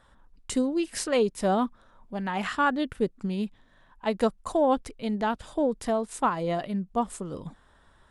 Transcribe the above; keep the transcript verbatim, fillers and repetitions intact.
Two weeks later, when I had it with me, I got caught in that hotel fire in Buffalo.